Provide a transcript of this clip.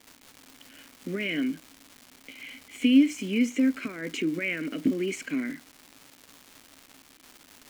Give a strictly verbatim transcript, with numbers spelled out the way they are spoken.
Ram. Thieves used their car to ram a police car.